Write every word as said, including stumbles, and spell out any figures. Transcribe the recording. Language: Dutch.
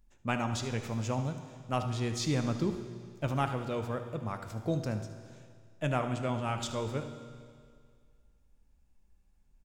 Mijn naam is Erik van der Zanden, naast me zit Sihem Matoug en vandaag hebben we het over het maken van content. En daarom is bij ons aangeschoven